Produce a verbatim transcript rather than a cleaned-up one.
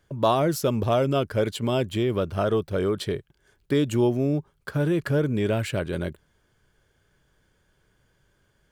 બાળસંભાળના ખર્ચમાં જે વધારો થયો છે, તે જોવું ખરેખર નિરાશાજનક છે.